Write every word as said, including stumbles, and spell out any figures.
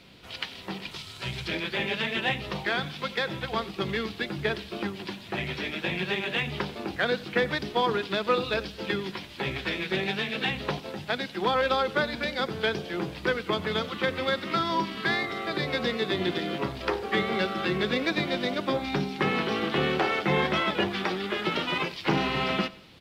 Ding-a-ding-a-ding-a-ding. Can't forget it once the music gets you. Ding-a-ding-a-ding-a-ding-a-ding. Can't escape it for it never lets you. Ding-a-ding-a-ding-a-ding-a-ding. And if you're worried or if anything upsets you, there is one thing that will change away the gloom. Ding-a-ding-a-ding-a-ding-a-ding-a-boom. Ding-a-ding-a-ding-a-ding-a-ding-a-boom.